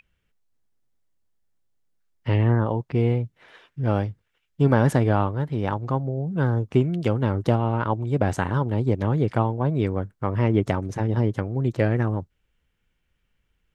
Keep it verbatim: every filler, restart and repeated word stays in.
À, ok. Rồi. Nhưng mà ở Sài Gòn á thì ông có muốn ờ, kiếm chỗ nào cho ông với bà xã không? Nãy giờ nói về con quá nhiều rồi. Còn hai vợ chồng sao? Hai vợ chồng muốn đi chơi ở đâu không?